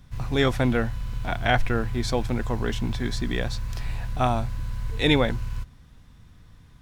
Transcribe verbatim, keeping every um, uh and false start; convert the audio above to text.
Leo Fender uh, after he sold Fender Corporation to C B S. Uh, anyway.